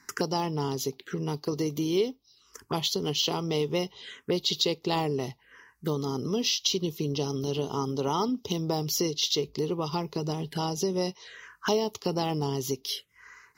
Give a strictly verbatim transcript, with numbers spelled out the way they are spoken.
kadar nazik, pür nakıl dediği baştan aşağı meyve ve çiçeklerle donanmış, çini fincanları andıran pembemsi çiçekleri bahar kadar taze ve hayat kadar nazik.